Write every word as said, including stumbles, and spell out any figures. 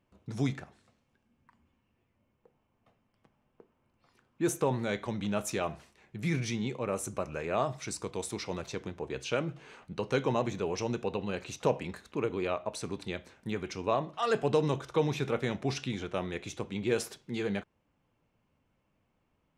Dwójka. Jest to kombinacja Virginii oraz Barley'a. Wszystko to suszone ciepłym powietrzem. Do tego ma być dołożony podobno jakiś topping, którego ja absolutnie nie wyczuwam, ale podobno komuś się trafiają puszki, że tam jakiś topping jest. Nie wiem jak